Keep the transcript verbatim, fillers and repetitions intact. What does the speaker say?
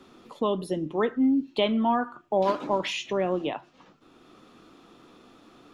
Clubs in Britain, Denmark or Australia.